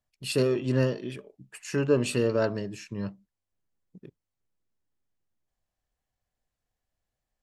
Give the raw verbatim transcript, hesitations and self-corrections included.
Şey yine küçüğü de bir şeye vermeyi düşünüyor.